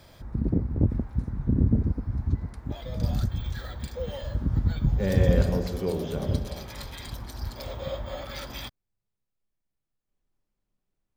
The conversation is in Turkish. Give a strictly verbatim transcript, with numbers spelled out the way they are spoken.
Eee hazır olacağım.